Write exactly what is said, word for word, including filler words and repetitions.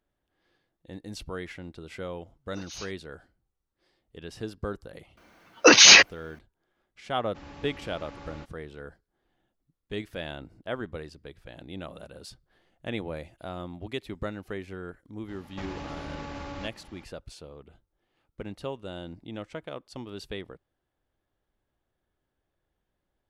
an inspiration to the show, Brendan Fraser. It is his birthday, July third. Shout out, big shout out to Brendan Fraser. Big fan. Everybody's a big fan. You know that is. Anyway, um, we'll get to a Brendan Fraser movie review on next week's episode. But until then, you know, check out some of his favorites.